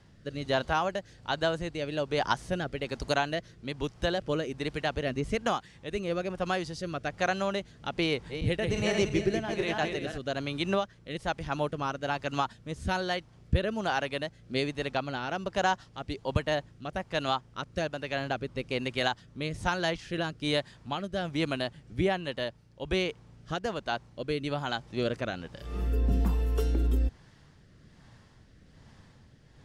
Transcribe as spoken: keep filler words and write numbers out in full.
ජනතාවට අද දවසේදී ඇවිල්ලා ඔබේ අස්සන අපිට එකතු කරන්න මේ බුත්තල පොළ ඉදිරිපිට අපි රැඳී සිටිනවා. ඉතින් ඒ වගේම තමයි විශේෂයෙන් මතක් කරන්න ඕනේ අපි හෙට දිනේදී බිබිල නගරයට අතර සූදානම්ින් ඉන්නවා. ඒ නිසා අපි හැමෝටම ආරාධනා කරනවා මේ සන්ලයිට් පෙරමුණ අරගෙන මේ විදිහට ගමන ආරම්භ කරා. අපි ඔබට මතක් කරනවා අත්වැල් බඳ ගන්නට අපිත් එක්ක එන්න කියලා. මේ සන්ලයිට් ශ්‍රී ලාංකීය මනුදා වියමන වියන්නට ඔබේ හදවතත් ඔබේ නිවහනත් විවර කරන්නට.